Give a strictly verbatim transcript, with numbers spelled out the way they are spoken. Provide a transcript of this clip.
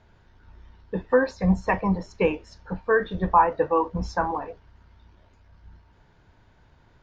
The First and Second Estates preferred to divide the vote in some way.